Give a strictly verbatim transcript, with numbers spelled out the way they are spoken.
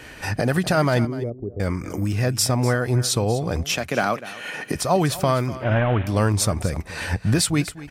And every time I meet up with him, we head somewhere in Seoul and check it out. It's always fun, and I always learn something. This week,